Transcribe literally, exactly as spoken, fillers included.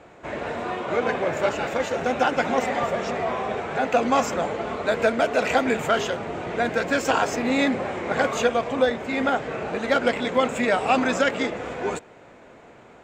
يقول لك هو الفشل فشل؟ ده انت عندك مصنع فشل، ده انت المصنع، ده انت الماده الخام للفشل، ده انت تسع سنين ما خدتش الا بطوله يتيمه اللي جاب لك الاجوان فيها عمرو زكي.